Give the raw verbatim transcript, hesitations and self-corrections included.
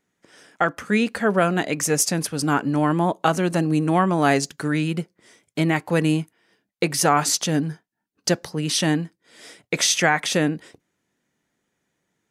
Our pre-corona existence was not normal other than we normalized greed, inequity, exhaustion, depletion, extraction.